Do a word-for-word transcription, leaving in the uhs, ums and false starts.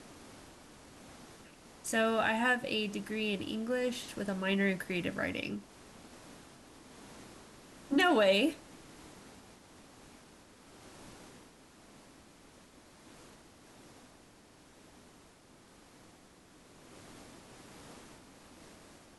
So I have a degree in English with a minor in creative writing. No way.